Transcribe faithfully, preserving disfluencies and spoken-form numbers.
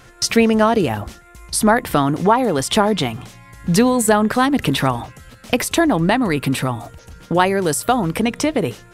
streaming audio, smartphone wireless charging, dual zone climate control, external memory control, wireless phone connectivity,